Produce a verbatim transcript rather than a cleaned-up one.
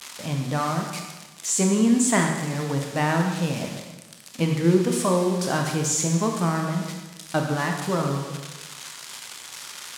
and dark, Simeon sat there with bowed head, and drew the folds of his single garment, a black robe,